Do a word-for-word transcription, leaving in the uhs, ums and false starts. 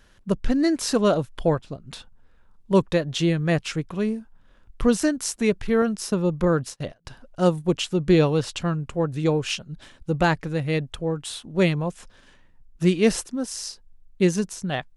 The peninsula of Portland, looked at geometrically, presents the appearance of a bird's head, of which the bill is turned toward the ocean, the back of the head towards Weymouth. The isthmus is its neck.